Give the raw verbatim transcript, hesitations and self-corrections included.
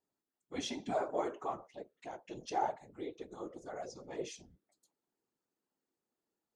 Wishing to avoid conflict, Captain Jack agreed to go to the reservation.